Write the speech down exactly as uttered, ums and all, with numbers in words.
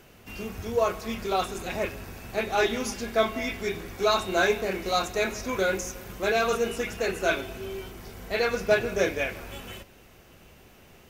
two, two or three classes ahead. And I used to compete with class ninth and class tenth students when I was in sixth and seventh. And I was better than them.